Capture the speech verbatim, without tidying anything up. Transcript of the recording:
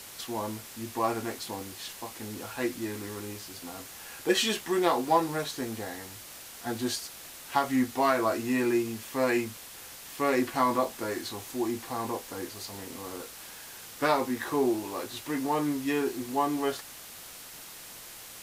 one, you buy the next one. It's fucking, I hate yearly releases, man. They should just bring out one wrestling game and just have you buy like yearly thirty pound updates or forty pound updates or something like that. That would be cool. Like, just bring one year, one rest.